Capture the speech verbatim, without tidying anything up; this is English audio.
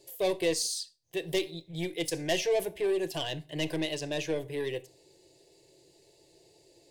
focus that, that you it's a measure of a period of time. An increment is a measure of a period of time.